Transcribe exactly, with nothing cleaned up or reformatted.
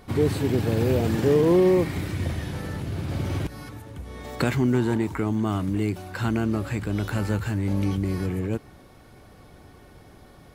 सुरु भयो हाम्रो। काठमाडौँ जाने क्रममा हामीले खाना नखाइकन खाजा खाने निर्णय गरेर